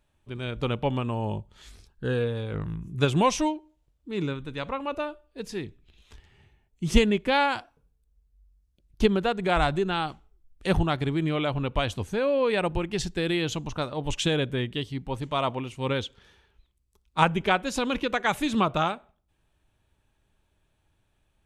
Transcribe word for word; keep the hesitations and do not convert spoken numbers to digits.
τον επόμενο ε, δεσμό σου, μη λέτε τέτοια πράγματα, έτσι. Γενικά και μετά την καραντίνα έχουν ακριβήνει όλα, έχουν πάει στο Θεό. Οι αεροπορικές εταιρείες, όπως, όπως ξέρετε και έχει υποθεί πάρα πολλές φορές, αντικατέστησαν μέχρι και τα καθίσματα